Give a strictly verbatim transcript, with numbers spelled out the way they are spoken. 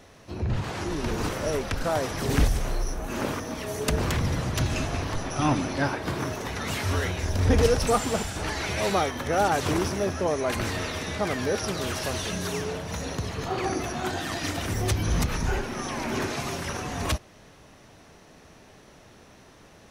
Hey, cry, please. Oh my god. Look at this one. Like, oh my god, dude. Somebody thought like kind of misses or something.